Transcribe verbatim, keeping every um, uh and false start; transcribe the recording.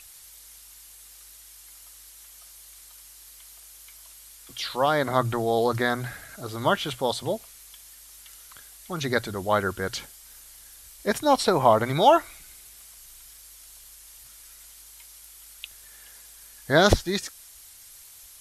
Try and hug the wall again as much as possible. Once you get to the wider bit, it's not so hard anymore. Yes, these